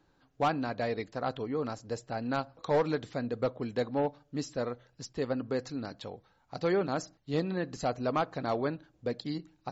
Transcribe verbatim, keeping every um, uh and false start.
ዋና ዳይሬክተር አቶ ዮናስ ደስታና ከወርልድ ፈንድ በኩል ደግሞ ሚስተር ስቲቨን ቤትል ናቸው። አቶ ዮናስ ይህንን እድሳት ለማከናወን በቂ